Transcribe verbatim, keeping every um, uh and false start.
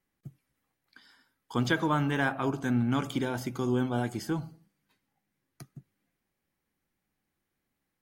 Kontxako Bandera aurten nork irabaziko duen badakizu?